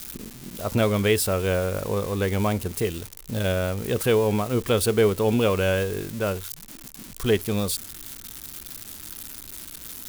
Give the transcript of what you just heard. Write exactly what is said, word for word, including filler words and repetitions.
att någon visar och, och lägger manken till. Jag tror om man upplever sig bo i ett område där politikerna